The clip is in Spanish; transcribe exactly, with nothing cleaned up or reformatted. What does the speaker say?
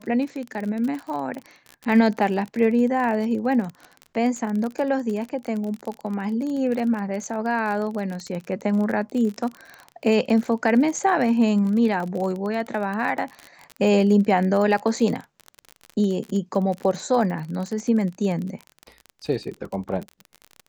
planificarme mejor, anotar las prioridades y bueno, pensando que los días que tengo un poco más libres, más desahogados, bueno, si es que tengo un ratito, eh, enfocarme, ¿sabes? En, mira, voy, voy a trabajar eh, limpiando la cocina y, y como por zonas, no sé si me entiendes. Sí, sí, te comprendo.